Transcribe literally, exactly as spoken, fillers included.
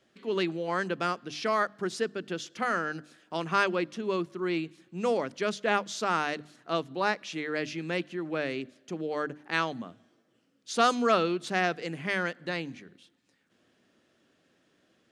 Equally warned about the sharp, precipitous turn on Highway two oh three North, just outside of Blackshear as you make your way toward Alma. Some roads have inherent dangers.